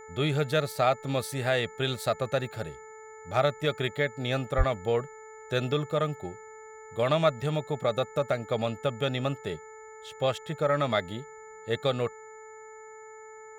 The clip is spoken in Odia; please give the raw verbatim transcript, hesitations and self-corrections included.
ଦୁଇହଜାର ସାତ ମସିହା ଏପ୍ରିଲ ସାତ ତାରିଖରେ ଭାରତୀୟ କ୍ରିକେଟ୍ ନିୟନ୍ତ୍ରଣ ବୋର୍ଡ ତେନ୍ଦୁଲ୍‌କରଙ୍କୁ ଗଣମାଧ୍ୟମକୁ ପ୍ରଦତ୍ତ ତାଙ୍କ ମନ୍ତବ୍ୟ ନିମନ୍ତେ ସ୍ପଷ୍ଟୀକରଣ ମାଗି ଏକ ନୋ ।